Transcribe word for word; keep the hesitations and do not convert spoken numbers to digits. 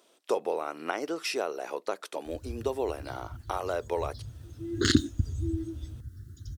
To bola najdlhšia lehota k tomu im dovolená, ale bola...